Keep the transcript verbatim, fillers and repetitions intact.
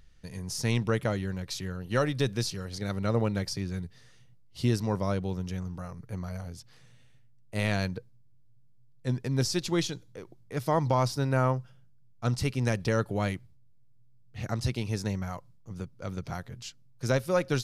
an insane breakout year next year. He already did this year. He's going to have another one next season. He is more valuable than Jaylen Brown in my eyes. And in, in the situation, if I'm Boston now, I'm taking that Derek White. I'm taking his name out of the of the package because I feel like there's